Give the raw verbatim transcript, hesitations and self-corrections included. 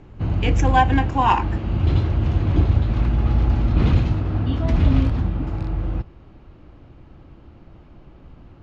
It's eleven o'clock.